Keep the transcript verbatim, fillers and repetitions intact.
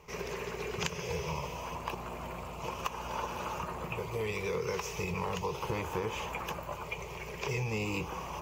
But there you go, that's the marbled crayfish in the